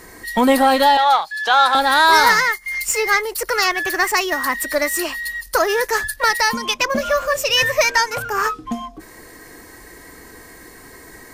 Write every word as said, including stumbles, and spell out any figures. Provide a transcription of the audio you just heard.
お願いだよ、じゃあ花。ああ、しがみつくのやめてくださいよ、暑苦しい。というか、またあのゲテモノ標本シリーズ増えたんですか？